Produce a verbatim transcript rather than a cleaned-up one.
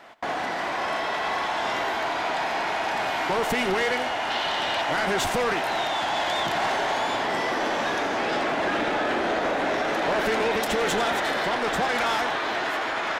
Murphy waiting at his thirty. Murphy moving to his left from the twenty-nine.